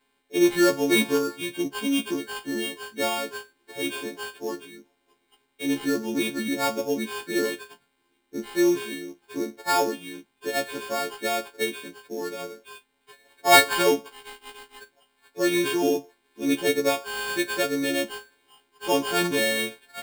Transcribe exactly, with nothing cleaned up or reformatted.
If you're a believer, you continue to experience God's patience toward you. And if you're a believer, you have the Holy Spirit who fills you to empower you to exercise God's patience toward others. Alright, so, per usual, we take about six, seven minutes on Sunday